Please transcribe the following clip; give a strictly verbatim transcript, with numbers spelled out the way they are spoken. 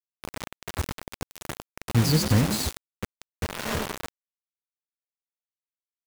This is nice.